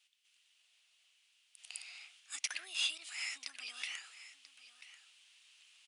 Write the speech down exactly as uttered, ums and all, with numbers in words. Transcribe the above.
Открой фильм «Дублер».